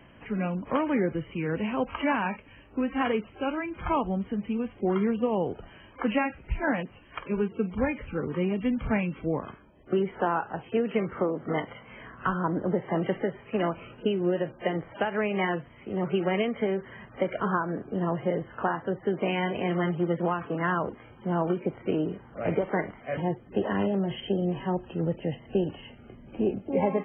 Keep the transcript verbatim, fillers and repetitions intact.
metronome earlier this year to help Jack, who has had a stuttering problem since he was four years old. For Jack's parents, it was the breakthrough they had been praying for. We saw a huge improvement um, with him, just as, you know, he would have been stuttering as, you know, he went into, the, um, you know, his class with Suzanne, and when he was walking out, you know, we could see right. a difference. Has the I A machine helped you with your speech? Do you, has it